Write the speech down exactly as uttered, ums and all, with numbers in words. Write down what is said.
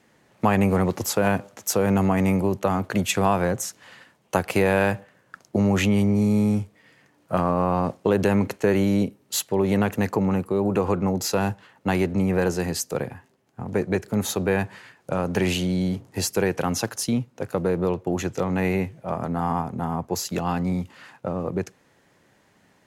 miningu, nebo to, co je, to, co je na miningu ta klíčová věc, tak je umožnění uh, lidem, který spolu jinak nekomunikují, dohodnout se na jedné verzi historie. Bitcoin v sobě uh, drží historii transakcí, tak aby byl použitelný uh, na, na posílání uh, Bitcoin.